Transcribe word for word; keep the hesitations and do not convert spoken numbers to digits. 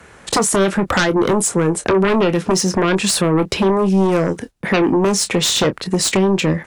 to save her pride and insolence, and wondered if Missus Montresor would tamely yield her mistress-ship to the stranger.